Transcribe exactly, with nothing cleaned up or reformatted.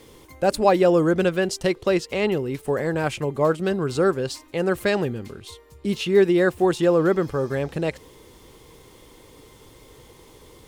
That's why Yellow Ribbon events take place annually for Air National Guardsmen, reservists, and their family members. Each year, the Air Force Yellow Ribbon program connects